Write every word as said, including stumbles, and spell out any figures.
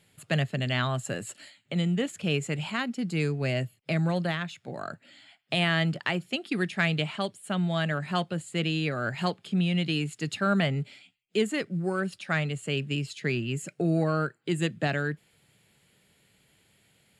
benefit analysis. And in this case, it had to do with Emerald ash borer. And I think you were trying to help someone or help a city or help communities determine, is it worth trying to save these trees, or is it better